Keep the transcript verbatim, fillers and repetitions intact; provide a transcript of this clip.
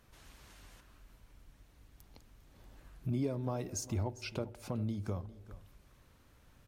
Niamey ist die Hauptstadt von Niger.